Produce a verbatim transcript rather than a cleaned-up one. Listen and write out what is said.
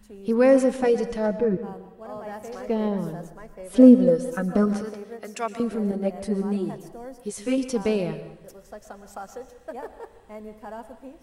He wears a faded tarboon, gown, sleeveless, unbelted, and dropping from the neck to the knee. His feet are bare. It looks like summer sausage. Yeah, and you cut off a piece.